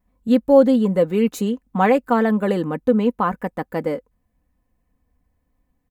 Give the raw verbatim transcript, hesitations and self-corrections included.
இப்போது இந்த வீழ்ச்சி மழைக்காலங்களில் மட்டுமே பார்க்கத்தக்கது.